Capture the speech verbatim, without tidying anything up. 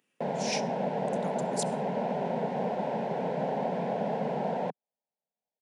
Shh, the doctor whispered.